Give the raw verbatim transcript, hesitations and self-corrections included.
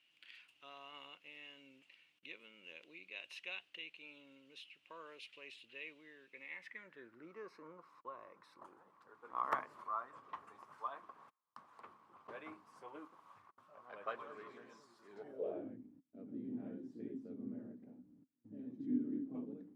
Uh, and given that we got Scott taking Mister Parra's place today, we're going to ask him to lead us in the flag salute. Everybody all right. Rise, face the flag. Ready, salute. I pledge allegiance to the flag of the United States of America and to the republic